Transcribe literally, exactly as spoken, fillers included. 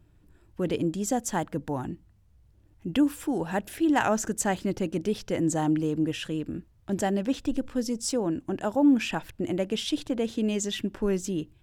wurde in dieser Zeit geboren. Du Fu hat viele ausgezeichnete Gedichte in seinem Leben geschrieben und seine wichtige Position und Errungenschaften in der Geschichte der chinesischen Poesie